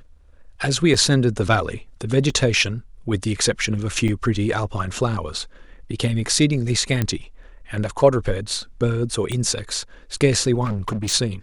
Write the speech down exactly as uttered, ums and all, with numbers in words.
As we ascended the valley, the vegetation, with the exception of a few pretty alpine flowers, became exceedingly scanty, and of quadrupeds, birds or insects, scarcely one could be seen.